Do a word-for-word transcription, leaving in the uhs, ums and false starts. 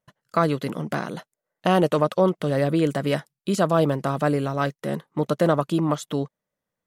Kaiutin on päällä. Äänet ovat onttoja ja viiltäviä. Isä vaimentaa välillä laitteen, mutta tenava kimmastuu.